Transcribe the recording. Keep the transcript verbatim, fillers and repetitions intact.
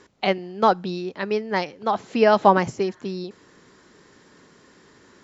and not be I mean like not fear for my safety